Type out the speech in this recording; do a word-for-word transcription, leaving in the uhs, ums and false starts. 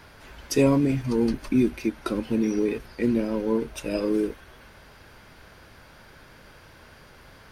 Tell me whom you keep company with, and I will tell you.